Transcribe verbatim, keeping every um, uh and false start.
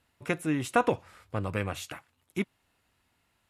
決意したと述べました。